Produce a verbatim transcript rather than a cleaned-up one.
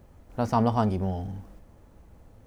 เราซ้อมละครกี่โมง